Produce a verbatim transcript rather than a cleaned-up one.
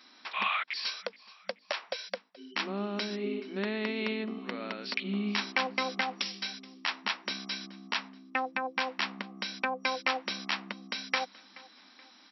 My name Rusky.